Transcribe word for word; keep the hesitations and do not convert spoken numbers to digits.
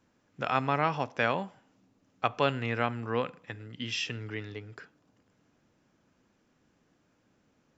The Amara Hotel, Upper Neram Road and Yishun Green Link